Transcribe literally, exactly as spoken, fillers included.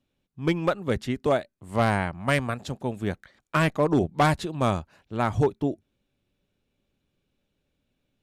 minh mẫn về trí tuệ và may mắn trong công việc. Ai có đủ ba chữ M là hội tụ